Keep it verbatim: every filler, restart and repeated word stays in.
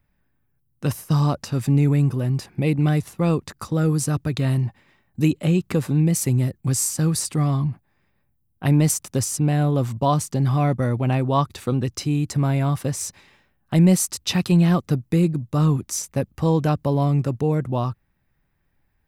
The thought of New England made my throat close up again. The ache of missing it was so strong. I missed the smell of Boston Harbor when I walked from the T to my office. I missed checking out the big boats that pulled up along the boardwalk.